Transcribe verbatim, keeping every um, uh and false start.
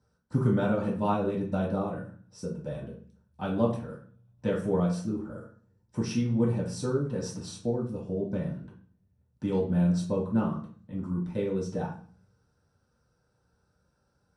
Cucumetto had violated thy daughter, said the bandit. I loved her, therefore I slew her, for she would have served as the sport of the whole band. The old man spoke not, and grew pale as death.